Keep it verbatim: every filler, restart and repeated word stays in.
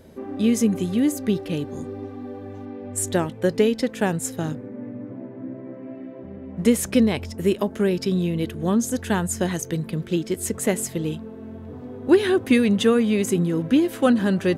using the U S B cable. Start the data transfer. Disconnect the operating unit once the transfer has been completed successfully. We hope you enjoy using your B F one hundred